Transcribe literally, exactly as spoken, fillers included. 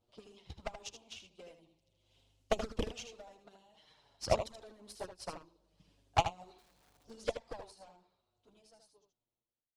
taký vážnejší deň. Tak ho prežívajme s otvoreným srdcom a s ďakou za tú nezaslúženú